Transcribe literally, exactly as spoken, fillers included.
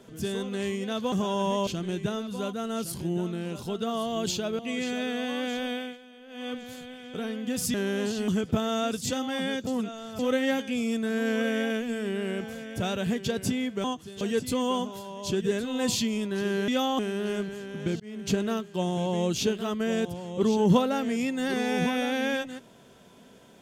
نینوا شمع دم زدن از خون خدا شب قیه رنگ سیاه پرچمت اون پر یقینه طرح کتیبه های تو چه دل نشینه ببین که نقاش غمت روح و لمینه